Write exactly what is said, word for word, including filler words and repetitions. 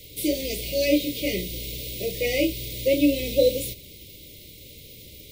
Ceiling as high as you can, okay? Then you want to hold the